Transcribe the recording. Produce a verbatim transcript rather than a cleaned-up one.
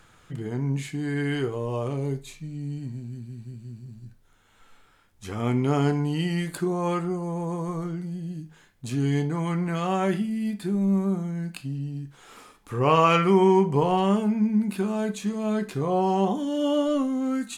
বেঁচে জানানি করলি যেন নাহি থাকি প্রলোভন কাছাকাছি